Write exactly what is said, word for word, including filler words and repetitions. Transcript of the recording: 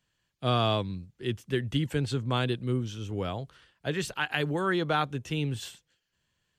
Um, it's their defensive-minded moves as well. I just I, I worry about the team's